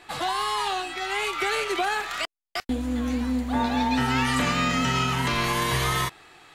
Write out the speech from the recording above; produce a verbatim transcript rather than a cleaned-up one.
Oh, ang galing, galing, di ba?